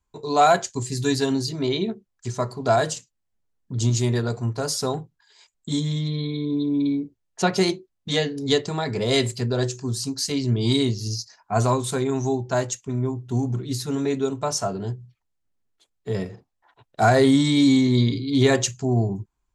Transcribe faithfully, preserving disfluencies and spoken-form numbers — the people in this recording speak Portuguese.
Lá, tipo, eu fiz dois anos e meio de faculdade de engenharia da computação. E só que aí ia, ia ter uma greve que ia durar tipo cinco, seis meses. As aulas só iam voltar tipo em outubro, isso no meio do ano passado, né? É. Aí ia tipo.